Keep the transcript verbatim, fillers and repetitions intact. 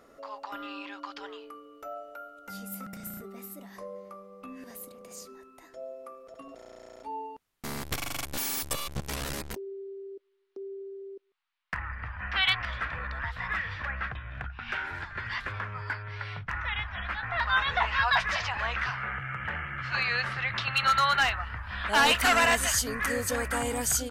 ここにいることに気づく術すら忘れてしまった。くるくると踊らされるその画線をくるくるとたどるが白痴じゃないか。浮遊する君の脳内は相変わらず真空状態らしい。